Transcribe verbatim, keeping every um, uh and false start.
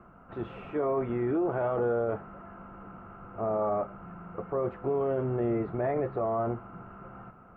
To show you how to uh, approach gluing these magnets on